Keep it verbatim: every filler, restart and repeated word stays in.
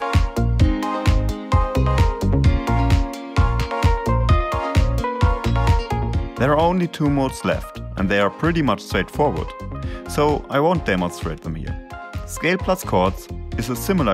There are only two modes left, and they are pretty much straightforward, so I won't demonstrate them here. Scale plus chords is a similar